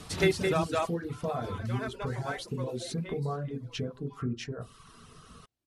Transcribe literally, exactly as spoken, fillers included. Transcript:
Tasted up. forty-five, he is perhaps the most simple-minded, gentle creature